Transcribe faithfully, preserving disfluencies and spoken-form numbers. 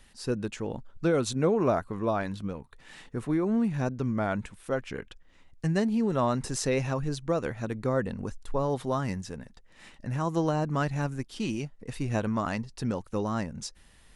said the Troll. "There is no lack of lion's milk, if we only had the man to fetch it." And then he went on to say how his brother had a garden with twelve lions in it, and how the lad might have the key if he had a mind to milk the lions.